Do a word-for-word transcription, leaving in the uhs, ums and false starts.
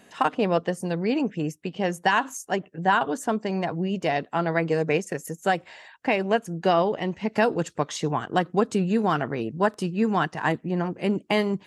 talking about this in the reading piece, because that's like, that was something that we did on a regular basis. It's like, okay, let's go and pick out which books you want. Like, what do you want to read? What do you want to, I, you know, and, and